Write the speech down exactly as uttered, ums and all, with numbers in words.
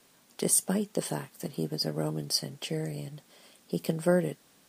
Despite the fact that he was a Roman centurion, he converted